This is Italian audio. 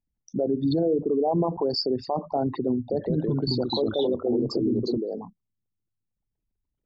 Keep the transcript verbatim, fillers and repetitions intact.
La revisione del programma può essere fatta anche da un tecnico che si accorga della presenza di un problema.